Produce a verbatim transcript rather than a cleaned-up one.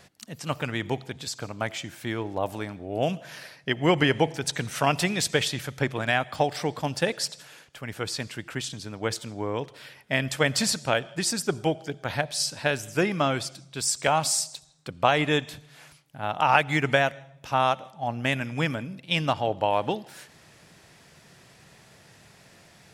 It's not going to be a book that just kind of makes you feel lovely and warm. It will be a book that's confronting, especially for people in our cultural context, twenty-first century Christians in the Western world. And to anticipate, this is the book that perhaps has the most discussed, debated, uh, argued about part on men and women in the whole Bible.